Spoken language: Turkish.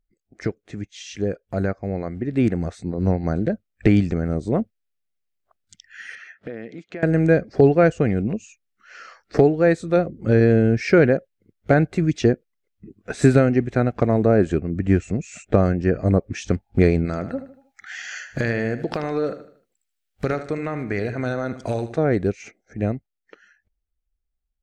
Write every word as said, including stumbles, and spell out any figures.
çok Twitch ile alakam olan biri değilim aslında normalde. Değildim en azından. Ee, ilk geldiğimde Fall Guys oynuyordunuz. Fall Guys'ı da e, şöyle, ben Twitch'e sizden önce bir tane kanal daha izliyordum biliyorsunuz. Daha önce anlatmıştım yayınlarda. Ee, bu kanalı bıraktığımdan beri hemen hemen altı aydır filan